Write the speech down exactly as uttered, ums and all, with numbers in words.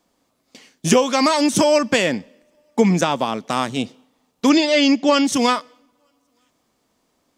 Jogama ang sol pen kumza valta hi tunin e in kwan sunga